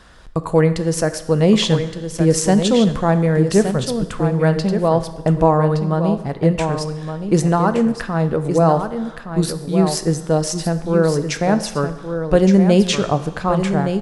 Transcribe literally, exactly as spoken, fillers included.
According to this explanation, to this the explanation, essential and primary difference between renting wealth and borrowing money at interest is not in the kind of wealth whose use is thus temporarily transferred, but in the nature of the contract.